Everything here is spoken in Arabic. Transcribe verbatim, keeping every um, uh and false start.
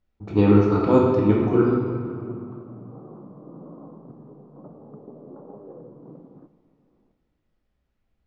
ممكن يعمل فهتقعد اليوم كله.